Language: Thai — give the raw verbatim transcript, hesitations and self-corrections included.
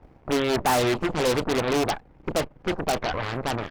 กูไปที่ทะเลที่กูยังรีบอ่ะที่ไปที่กูไปเกาะล้านกันอ่ะ